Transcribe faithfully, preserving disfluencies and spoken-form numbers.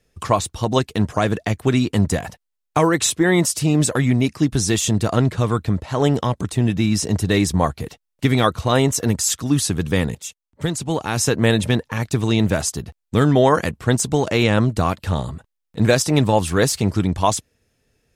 across public and private equity and debt. Our experienced teams are uniquely positioned to uncover compelling opportunities in today's market, giving our clients an exclusive advantage. Principal Asset Management actively invested. Learn more at principal a m dot com. Investing involves risk, including possible